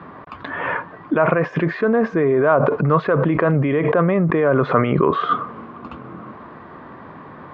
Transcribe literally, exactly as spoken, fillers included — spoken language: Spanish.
Las restricciones de edad no se aplican directamente a los amigos.